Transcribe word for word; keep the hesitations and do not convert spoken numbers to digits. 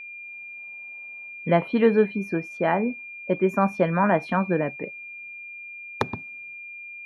La philosophie sociale est essentiellement la science de la paix.